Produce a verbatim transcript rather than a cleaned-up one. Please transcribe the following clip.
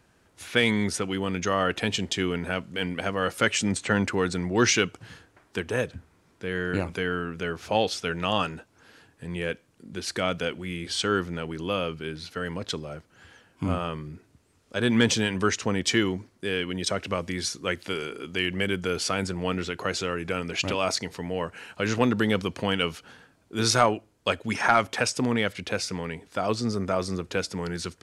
things that we want to draw our attention to and have and have our affections turned towards and worship, they're dead. They're yeah. they're they're false. They're non. And yet this God that we serve and that we love is very much alive. Hmm. Um, I didn't mention it in verse twenty-two uh, when you talked about these, like the they admitted the signs and wonders that Christ had already done, and they're still right. asking for more. I just wanted to bring up the point of this is how, like, we have testimony after testimony, thousands and thousands of testimonies of